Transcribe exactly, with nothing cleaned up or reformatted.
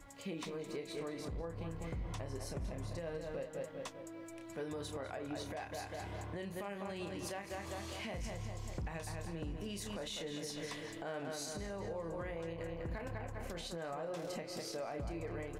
Occasionally if the X story isn't working, as it sometimes does, but, but, but for the most part, I use Fraps. And then finally, Zach Kett asked me these questions, um, snow or rain, and I kind of prefer snow. I live in Texas, so I do get rain